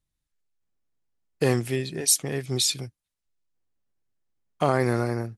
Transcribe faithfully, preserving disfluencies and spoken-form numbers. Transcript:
M V S mi, ev misi mi? Aynen aynen.